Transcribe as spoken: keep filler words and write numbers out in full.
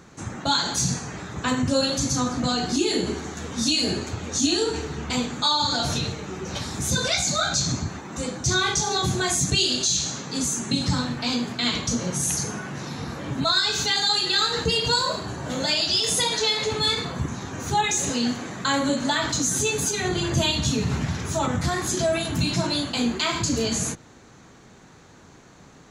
But I'm going to talk about you, you, you, and all of you. So guess what? The title of my speech is Become an Activist. My fellow young people, ladies and gentlemen, firstly, I would like to sincerely thank you for considering becoming an activist.